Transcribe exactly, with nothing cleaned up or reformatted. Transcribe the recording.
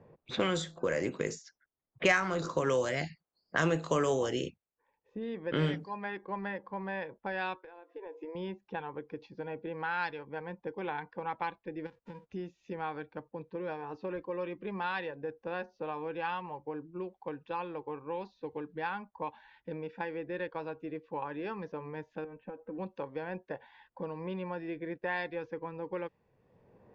sono sicura di questo. Che amo il colore, amo i colori. Sì, vedere Mm, come, come, come poi alla, alla fine si mischiano perché ci sono i primari, ovviamente quella è anche una parte divertentissima perché appunto lui aveva solo i colori primari, ha detto adesso lavoriamo col blu, col giallo, col rosso, col bianco e mi fai vedere cosa tiri fuori. Io mi sono messa ad un certo punto ovviamente con un minimo di criterio secondo quello